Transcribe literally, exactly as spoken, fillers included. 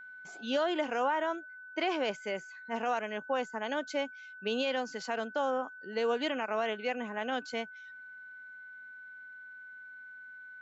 Y hoy les robaron tres veces. Les robaron el jueves a la noche, vinieron, sellaron todo, le volvieron a robar el viernes a la noche.